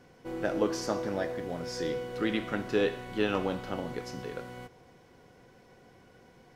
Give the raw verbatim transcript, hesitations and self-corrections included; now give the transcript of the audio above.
that looks something like we'd want to see. three D print it, get in a wind tunnel, and get some data.